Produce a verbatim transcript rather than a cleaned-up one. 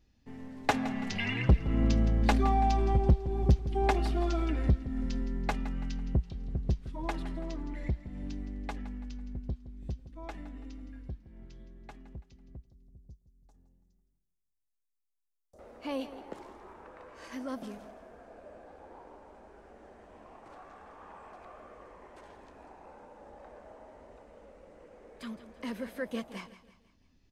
Hey, I love you. Don't ever forget that.